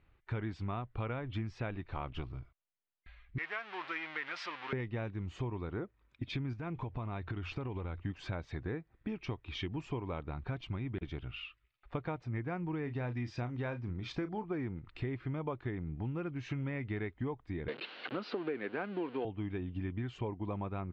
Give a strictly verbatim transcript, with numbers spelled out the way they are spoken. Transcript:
Karizma, para, cinsellik avcılığı. Neden buradayım ve nasıl buraya geldim soruları içimizden kopan haykırışlar olarak yükselse de birçok kişi bu sorulardan kaçmayı becerir. Fakat neden buraya geldiysem geldim, işte buradayım, keyfime bakayım, bunları düşünmeye gerek yok diyerek nasıl ve neden burada olduğuyla ilgili bir sorgulamadan